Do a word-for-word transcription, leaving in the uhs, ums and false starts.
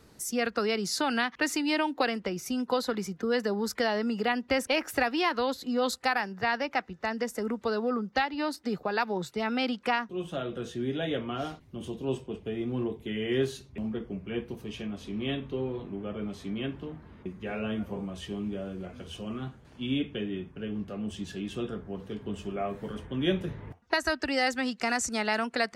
Desierto de Arizona recibieron cuarenta y cinco solicitudes de búsqueda de migrantes extraviados y Oscar Andrade, capitán de este grupo de voluntarios, dijo a La Voz de América. Nosotros, al recibir la llamada, nosotros pues pedimos lo que es nombre completo, fecha de nacimiento, lugar de nacimiento, ya la información ya de la persona y preguntamos si se hizo el reporte al consulado correspondiente. Las autoridades mexicanas señalaron que la